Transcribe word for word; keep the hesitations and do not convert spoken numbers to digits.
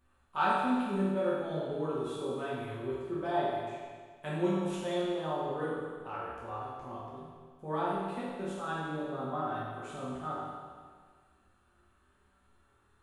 I think you had better go on board of the Sylvania with your baggage, and we will stand down the river, I replied promptly, for I had kept this idea in my mind for some time.